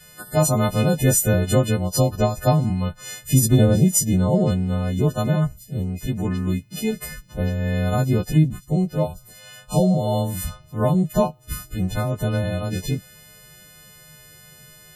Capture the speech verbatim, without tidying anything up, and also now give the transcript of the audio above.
Casa mea pe net este george moțoc punct com. Fiți bineveniți din nou în iurta mea, în tribul lui Kirk, pe radiotrib punct ro, home of Wrong Top, printre altele radiotrib.